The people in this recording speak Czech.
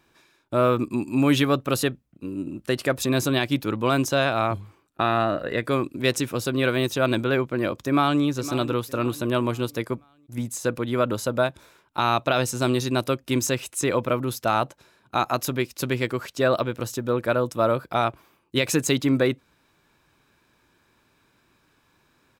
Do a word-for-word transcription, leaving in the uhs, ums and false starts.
můj život prostě teďka přinesl nějaký turbulence a, a jako věci v osobní rovině třeba nebyly úplně optimální, zase na druhou stranu jsem měl možnost jako víc se podívat do sebe a právě se zaměřit na to, kým se chci opravdu stát a, a co bych, co bych jako chtěl, aby prostě byl Karel Tvaroch a jak se cítím být